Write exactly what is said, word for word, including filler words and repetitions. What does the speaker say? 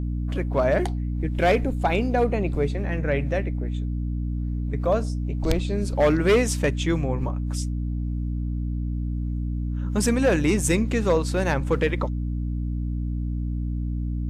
required. You try to find out an equation and write that equation, because equations always fetch you more marks. Now similarly, zinc is also an amphoteric oxide.